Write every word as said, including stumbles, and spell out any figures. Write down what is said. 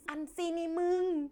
อันซีนี่มึง